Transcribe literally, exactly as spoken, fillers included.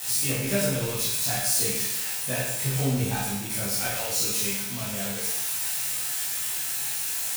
you know, because I'm in a low tax state, that can only happen because I also take money out of it.